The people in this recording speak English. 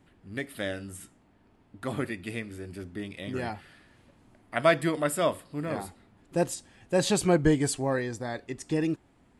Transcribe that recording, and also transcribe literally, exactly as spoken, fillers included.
Knicks fans going to games and just being angry. Yeah. I might do it myself. Who knows? Yeah. That's that's just my biggest worry is that it's getting